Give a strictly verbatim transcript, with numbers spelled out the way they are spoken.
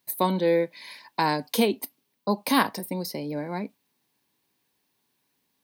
founder, uh, Kate, oh, Kat, I think we say, you're right?